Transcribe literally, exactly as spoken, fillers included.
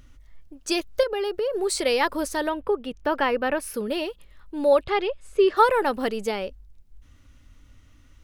ଯେତେବେଳେ ବି ମୁଁ ଶ୍ରେୟା ଘୋଷାଲଙ୍କୁ ଗୀତ ଗାଇବାର ଶୁଣେ, ମୋଠାରେ ଶିହରଣ ଭରିଯାଏ।